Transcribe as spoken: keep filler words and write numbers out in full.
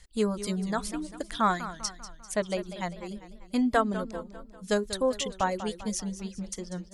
"You will do nothing of the kind," said Lady Henry, indomitable, though tortured by weakness and rheumatism.